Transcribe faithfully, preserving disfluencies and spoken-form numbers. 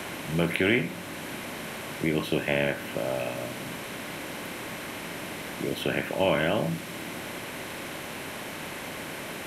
Mercury. We also have uh, we also have oil.